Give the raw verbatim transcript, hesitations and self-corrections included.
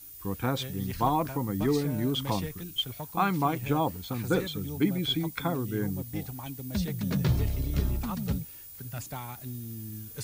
Protest being barred from a U N news conference. I'm Mike Jarvis, and this is B B C Caribbean Report.